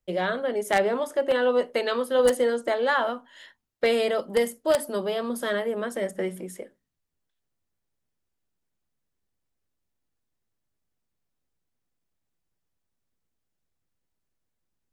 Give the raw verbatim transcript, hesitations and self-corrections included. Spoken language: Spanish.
llegando, ni sabíamos que tenía lo ve- teníamos los vecinos de al lado, pero después no veíamos a nadie más en este edificio.